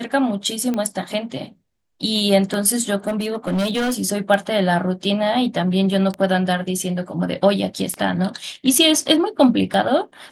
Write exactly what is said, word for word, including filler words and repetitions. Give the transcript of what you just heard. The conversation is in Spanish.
acerca muchísimo a esta gente y entonces yo convivo con ellos y soy parte de la rutina y también yo no puedo andar diciendo como de, oye, aquí está, ¿no? Y sí, es, es muy complicado,